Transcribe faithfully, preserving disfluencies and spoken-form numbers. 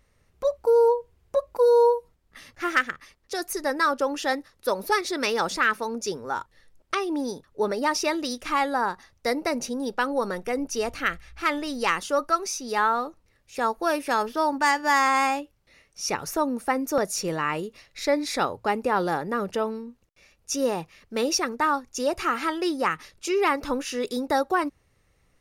布咕布咕，哈哈哈，这次的闹钟声总算是没有煞风景了。艾米，我们要先离开了，等等请你帮我们跟杰塔和莉亚说恭喜哦。小慧、小宋，拜拜。小宋翻坐起来，伸手关掉了闹钟。姐，没想到杰塔和莉亚居然同时赢得冠